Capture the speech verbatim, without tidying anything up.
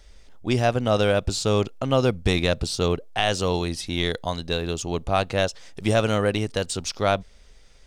We have another episode, another big episode, as always, here on the Daily Dose of Wood podcast. If you haven't already, hit that subscribe